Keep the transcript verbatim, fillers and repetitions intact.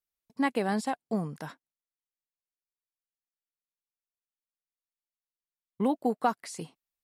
näkevänsä unta. Luku kaksi.